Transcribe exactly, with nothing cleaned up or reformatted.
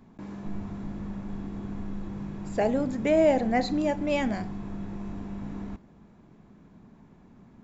салют сбер нажми отмена